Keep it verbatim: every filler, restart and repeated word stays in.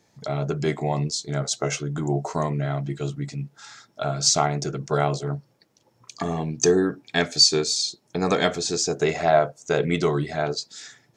uh, the big ones, you know, especially Google Chrome now, because we can uh, sign into the browser. Um, their emphasis, another emphasis that they have, that Midori has,